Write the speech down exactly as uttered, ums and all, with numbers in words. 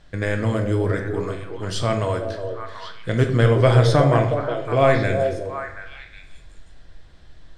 menee noin juuri kuin, kuin sanoit. Ja nyt meillä on vähän samanlainen